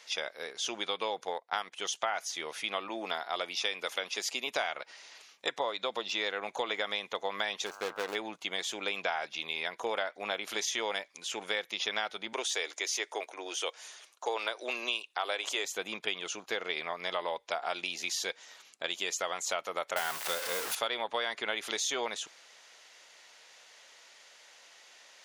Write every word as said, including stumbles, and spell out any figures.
cioè, eh, subito dopo ampio spazio fino all'una alla vicenda Franceschini-Tar. E poi dopo il G R un collegamento con Manchester per le ultime sulle indagini, ancora una riflessione sul vertice NATO di Bruxelles che si è concluso con un ni alla richiesta di impegno sul terreno nella lotta all'ISIS, la richiesta avanzata da Trump. Eh, faremo poi anche una riflessione su